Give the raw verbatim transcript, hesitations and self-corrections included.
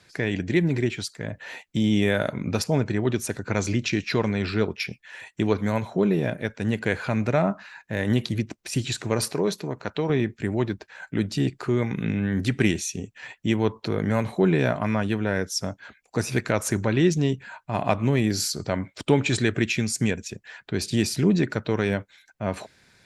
или древнегреческое, и дословно переводится как «различие черной желчи». И вот меланхолия – это некая хандра, некий вид психического расстройства, который приводит людей к депрессии. И вот меланхолия, она является в классификации болезней одной из, там, в том числе, причин смерти. То есть есть люди, которые